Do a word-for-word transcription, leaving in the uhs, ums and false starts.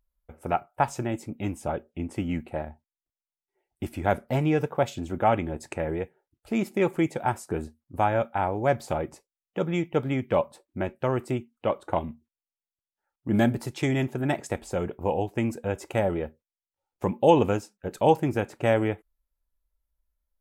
for that fascinating insight into UCare. If you have any other questions regarding urticaria, please feel free to ask us via our website w w w dot medthority dot com. Remember to tune in for the next episode of All Things Urticaria. From all of us at All Things Urticaria,